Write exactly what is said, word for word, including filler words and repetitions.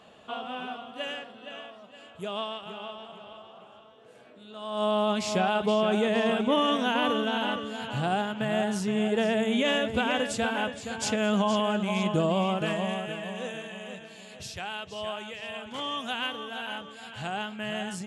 یا لا شبای محرم همه زیر یه پرچم چه حالی داره. شبای محرم همه